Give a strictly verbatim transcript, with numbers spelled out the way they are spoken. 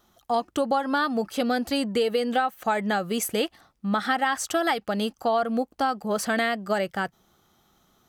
अक्टोबरमा मुख्यमन्त्री देवेन्द्र फडणविसले महाराष्ट्रलाई पनि करमुक्त घोषणा गरेका थिए।